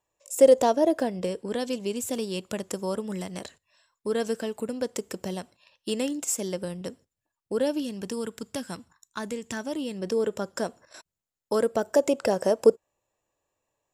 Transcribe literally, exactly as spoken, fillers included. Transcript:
சிறு தவறு கண்டு உறவில் விரிசலை ஏற்படுத்துவோரும் உள்ளனர். உறவுகள் குடும்பத்துக்கு பலம், இணைந்து செல்ல வேண்டும். உறவு என்பது ஒரு புத்தகம், அதில் தவறு என்பது ஒரு பக்கம். ஒரு பக்கத்திற்காக புத்